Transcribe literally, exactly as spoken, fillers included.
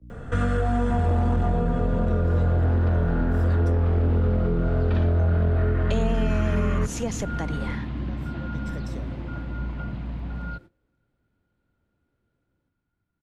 Eh, sí aceptaría.